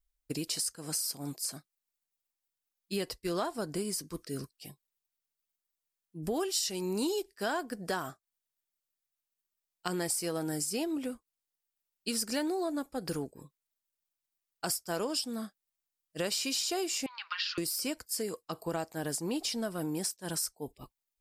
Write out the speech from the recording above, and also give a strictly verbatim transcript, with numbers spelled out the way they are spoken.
греческого солнца и отпила воды из бутылки. «Больше никогда!» Она села на землю и взглянула на подругу, осторожно расчищающую небольшую секцию аккуратно размеченного места раскопок.